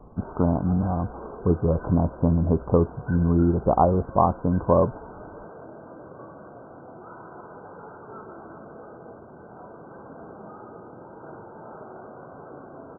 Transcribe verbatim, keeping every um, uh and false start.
Scranton uh, was a connection, and his coach is Dean Reed at the Irish Boxing Club.